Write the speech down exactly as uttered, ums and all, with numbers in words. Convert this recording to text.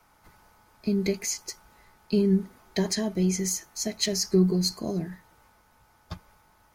Indexed in databases such as Google Scholar.